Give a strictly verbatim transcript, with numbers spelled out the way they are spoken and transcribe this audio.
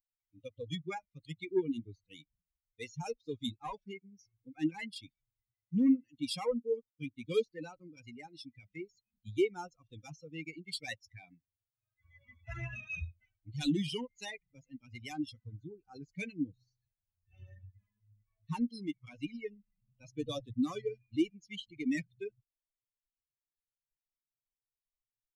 Doktor Dubois vertritt die Uhrenindustrie. Weshalb so viel Aufhebens um ein Rheinschiff? Nun, die Schauenburg bringt die größte Ladung brasilianischen Kaffees, die jemals auf dem Wasserwege in die Schweiz kam. Und Herr Lujon zeigt, was ein brasilianischer Konsul alles können muss. Handel mit Brasilien, das bedeutet neue, lebenswichtige Märkte